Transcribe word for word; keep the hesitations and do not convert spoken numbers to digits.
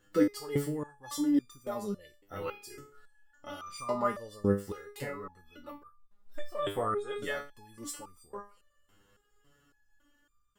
like twenty-four, WrestleMania two thousand eight. I went to uh, Shawn Michaels and Ric Flair. Can't remember the number. I think twenty-four is it? Yeah, I believe it was twenty-four.